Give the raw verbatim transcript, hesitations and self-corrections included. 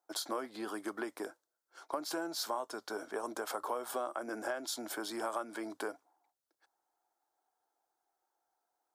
als neugierige Blicke. Constance wartete, während der Verkäufer einen Hanson für sie heranwinkte.